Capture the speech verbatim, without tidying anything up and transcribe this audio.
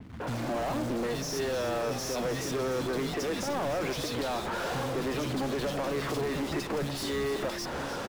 Voilà, mais c'est, euh, on va essayer de, de réitérer ça. Hein. Je sais qu'il y, y a des gens qui m'ont déjà parlé, il faudrait éviter Poitiers. Parce...